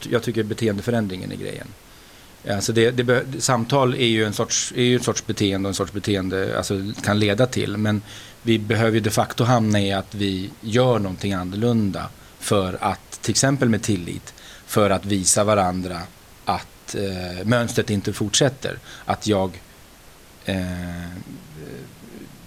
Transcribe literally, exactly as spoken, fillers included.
Jag tycker beteendeförändringen är grejen. Alltså det, det, samtal är ju en sorts, är ju en sorts beteende och en sorts beteende alltså kan leda till. Men vi behöver ju de facto hamna i att vi gör någonting annorlunda för att, till exempel med tillit, för att visa varandra att eh, mönstret inte fortsätter. Att jag... Eh,